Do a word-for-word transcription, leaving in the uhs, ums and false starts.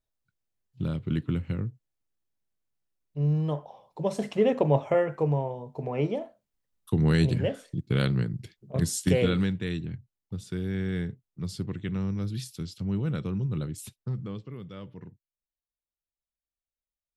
la película Her. No. ¿Cómo se escribe? ¿Como her, como, como ella? Como ¿En ella, inglés? literalmente. Es Ok. literalmente ella. No sé, no sé por qué no la has visto. Está muy buena, todo el mundo la ha visto. No hemos preguntado por